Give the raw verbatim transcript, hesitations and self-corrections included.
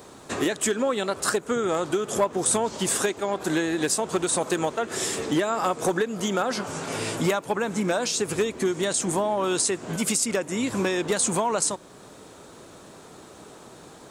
Et actuellement, il y en a très peu, hein, deux à trois pour cent qui fréquentent les, les centres de santé mentale. Il y a un problème d'image. Il y a un problème d'image. C'est vrai que bien souvent, euh, c'est difficile à dire, mais bien souvent, la santé